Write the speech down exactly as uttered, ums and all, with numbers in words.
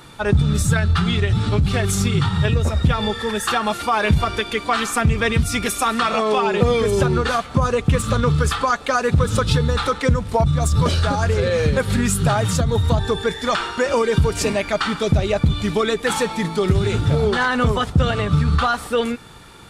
Tu mi senti dire, ok sì, e lo sappiamo come stiamo a fare. Il fatto è che qua ci stanno i veri M C che sanno a rappare, oh, oh. Che sanno rappare, che stanno per spaccare questo cemento che non può più ascoltare. E freestyle siamo fatto per troppe ore, forse ne hai capito, dai a tutti, volete sentir dolore? Oh, Nano, oh. Fattone, più basso.